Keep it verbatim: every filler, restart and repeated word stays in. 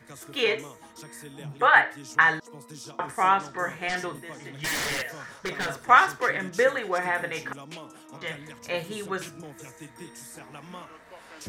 skits, but I love how Prosper handled this to Giselle, because Prosper and Billy were having a conversation, and he was